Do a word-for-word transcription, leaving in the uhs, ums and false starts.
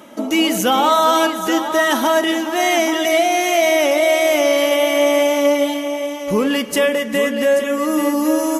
दी जात ते हर वेले फुल चढ़ दे दरूद